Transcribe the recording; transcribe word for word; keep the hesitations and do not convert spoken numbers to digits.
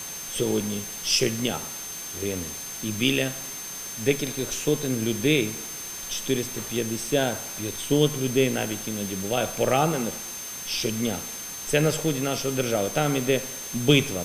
Сьогодні щодня гине і біля декількох сотень людей, чотириста п'ятдесят - п'ятсот людей навіть іноді буває, поранених щодня. Це на сході нашої держави, там іде битва.